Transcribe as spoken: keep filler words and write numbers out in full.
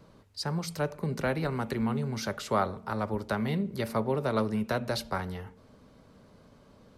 S'ha mostrat contrari al matrimoni homosexual, a l'avortament i a favor de la unitat d'Espanya.